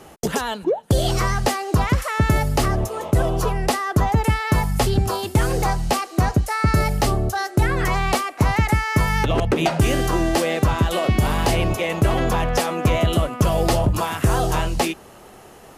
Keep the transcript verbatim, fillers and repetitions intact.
Tuhan. Abang jahat, aku tuh cinta berat. Sini dong dekat-dekat, ku pegang erat-erat. Lo pikir gue balon, main gendong macam gelon. Cowok mahal anti